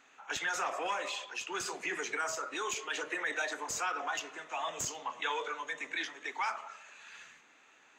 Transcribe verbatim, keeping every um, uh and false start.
As minhas avós, as duas são vivas, graças a Deus, mas já tem uma idade avançada, mais de oitenta anos uma, e a outra noventa e três, noventa e quatro.